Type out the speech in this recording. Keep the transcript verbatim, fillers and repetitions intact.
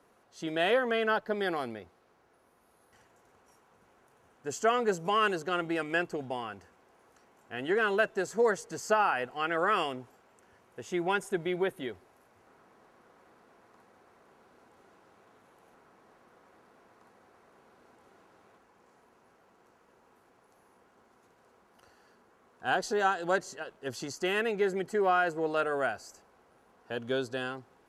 She may or may not come in on me. The strongest bond is going to be a mental bond. And you're going to let this horse decide on her own that she wants to be with you. Actually, I, what, if she's standing, gives me two eyes, we'll let her rest. Head goes down,